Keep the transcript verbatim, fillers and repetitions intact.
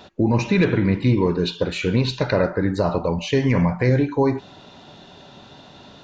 Uno stile primitivo ed espressionista caratterizzato da un segno materico e